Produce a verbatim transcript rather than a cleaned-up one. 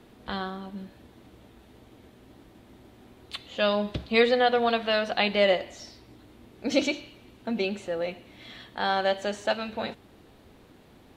Um, so here's another one of those I did it. I'm being silly. Uh, that's a seven point